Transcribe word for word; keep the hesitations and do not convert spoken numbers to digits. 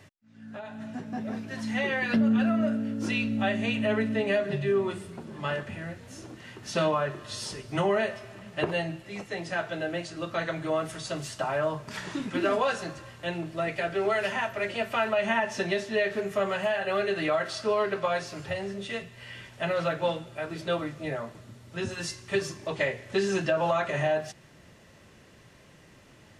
Uh, this hair, I don't, I don't know. See, I hate everything having to do with my appearance, so I just ignore it. And then these things happen that makes it look like I'm going for some style, but I wasn't. And like I've been wearing a hat, but I can't find my hats. And yesterday I couldn't find my hat. And I went to the art store to buy some pens and shit. And I was like, well, at least nobody, you know, this is because okay, this is a double lock I had.